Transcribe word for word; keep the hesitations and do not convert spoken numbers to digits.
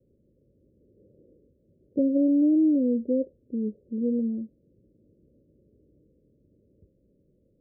Современные детские фильмы.